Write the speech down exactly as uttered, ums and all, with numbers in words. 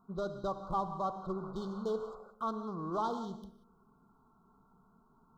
the, the cover to the left and right.